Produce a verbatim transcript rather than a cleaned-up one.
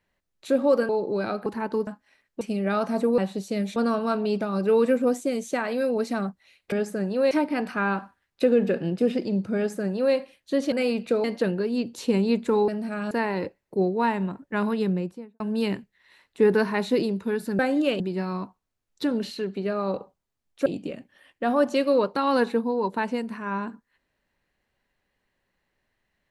之后的我要跟他都听，然后他就问是线上，问到万密照，就我就说线下，因为我想 person， 因为看看他这个人就是 in person， 因为之前那一周整个一前一周跟他在国外嘛，然后也没见上面，觉得还是 in person 专业比较正式，比较重一点。然后结果我到了之后，我发现他